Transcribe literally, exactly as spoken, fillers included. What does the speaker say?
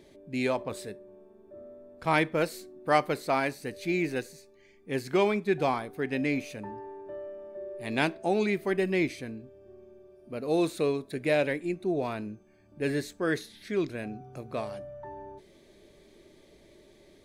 the opposite. Caiaphas prophesies that Jesus is going to die for the nation, and not only for the nation, but also to gather into one the dispersed children of God.